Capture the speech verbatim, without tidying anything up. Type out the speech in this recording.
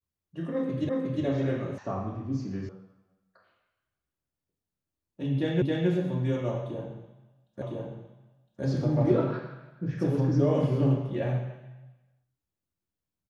Yo creo que quiero que quiera menos. Está muy difícil eso. ¿En qué año, qué año se fundió Nokia? Nokia. Eso ¿Se está fundió? fácil. Se ¿Cómo es que se fundó fundió? Nokia.